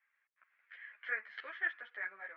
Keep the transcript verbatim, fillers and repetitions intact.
Джой, ты слушаешь то, что я говорю?